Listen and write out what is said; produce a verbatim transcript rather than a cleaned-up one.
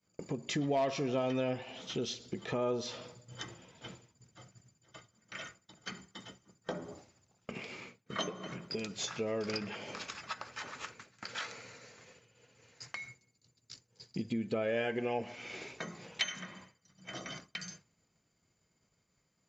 I put two washers on there just because get that started. You do diagonal.